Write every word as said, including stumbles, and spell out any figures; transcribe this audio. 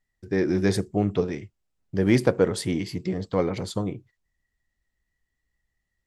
desde, desde ese punto de, de vista, pero sí, sí tienes toda la razón y